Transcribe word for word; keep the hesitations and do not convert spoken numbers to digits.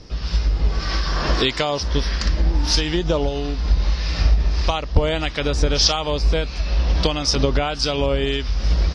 I kao što se i videlo u par poena kada se rešavao set, to nam se događalo i